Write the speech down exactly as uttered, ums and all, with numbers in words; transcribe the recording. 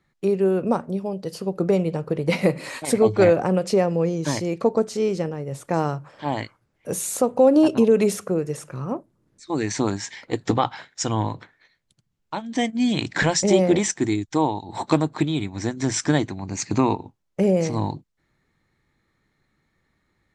いる、まあ、日本ってすごく便利な国で はいすごはいはい。くあの治安もいいはい。し、心地いいじゃないですか。はい。そこにいあの、るリスクですか？そうです、そうです。えっと、まあ、その、安全に暮らしていくリええスクで言うと、他の国よりも全然少ないと思うんですけど、そええの、